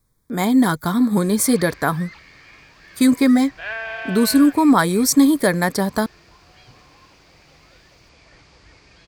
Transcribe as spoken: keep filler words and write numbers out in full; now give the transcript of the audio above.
میں ناکام ہونے سے ڈرتا ہوں کیونکہ میں دوسروں کو مایوس نہیں کرنا چاہتا۔